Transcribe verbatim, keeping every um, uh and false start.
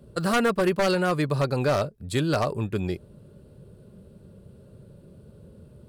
ప్రధాన పరిపాలనా విభాగంగా జిల్లా ఉంటుంది.